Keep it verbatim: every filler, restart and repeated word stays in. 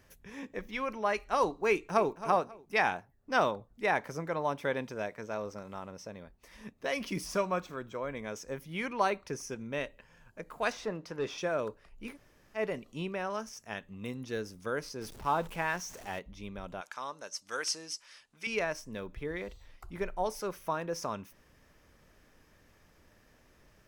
If you would like... Oh, wait. Oh, oh, oh yeah. No. Yeah, because I'm going to launch right into that because that was anonymous anyway. Thank you so much for joining us. If you'd like to submit a question to the show, you can go ahead and email us at ninjasversuspodcast at gmail dot com. That's versus, V S, no period. You can also find us on